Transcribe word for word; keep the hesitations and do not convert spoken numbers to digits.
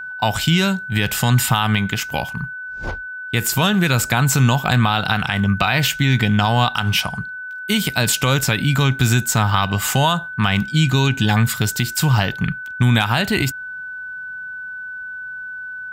Auch hier wird von Farming gesprochen. Jetzt wollen wir das Ganze noch einmal an einem Beispiel genauer anschauen. Ich als stolzer eGold-Besitzer habe vor, mein eGold langfristig zu halten. Nun erhalte ich